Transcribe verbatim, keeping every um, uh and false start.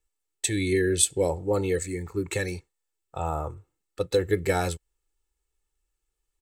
two years. Well, one year if you include Kenny. Um, but they're good guys.